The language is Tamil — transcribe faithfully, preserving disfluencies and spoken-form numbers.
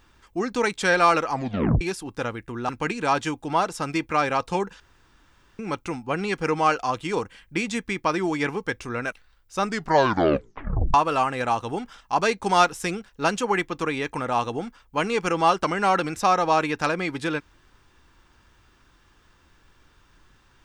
உள்துறை செயலாளர் அமுது எஸ் உத்தரவிட்டுள்ளார். படி ராஜீவ்குமார், சந்தீப் ராய் ராத்தோட் மற்றும் வன்னிய பெருமாள் ஆகியோர் டிஜிபி பதவி உயர்வு பெற்றுள்ளனர். சந்தீப் ராய் காவல் ஆணையராகவும், அபய்குமார் சிங் லஞ்ச ஒழிப்புத்துறை இயக்குநராகவும், வன்னிய பெருமாள் தமிழ்நாடு மின்சார வாரிய தலைமை விஜிலன்ஸ்